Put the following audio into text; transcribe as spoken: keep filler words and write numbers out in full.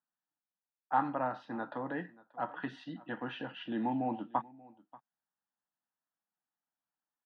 Ambra Senatore apprécie et recherche les moments de partage.